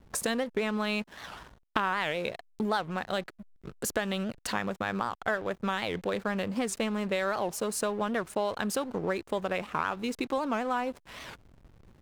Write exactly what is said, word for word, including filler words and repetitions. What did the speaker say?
extended family. I love my, like, spending time with my mom, or with my boyfriend and his family. They're also so wonderful. I'm so grateful that I have these people in my life.